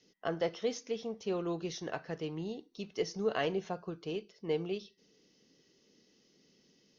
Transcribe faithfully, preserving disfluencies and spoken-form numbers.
An der Christlichen Theologischen Akademie gibt es nur eine Fakultät, nämlich